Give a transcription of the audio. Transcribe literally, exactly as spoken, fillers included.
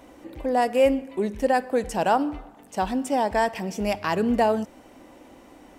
콜라겐 울트라쿨처럼 저 한채아가 당신의 아름다운